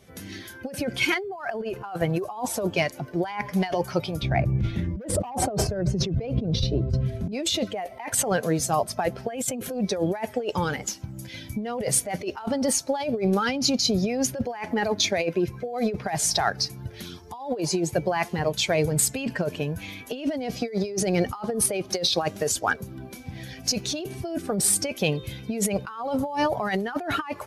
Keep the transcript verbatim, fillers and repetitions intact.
With your Kenmore Elite Oven, you also get a black metal cooking tray. This also serves as your baking sheet. You should get excellent results by placing food directly on it. Notice that the oven display reminds you to use the black metal tray before you press start. Always use the black metal tray when speed cooking, even if you're using an oven-safe dish like this one. To keep food from sticking, using olive oil or another high